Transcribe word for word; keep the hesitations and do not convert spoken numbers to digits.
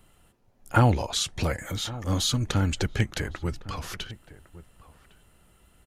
Aulos players are sometimes depicted with puffed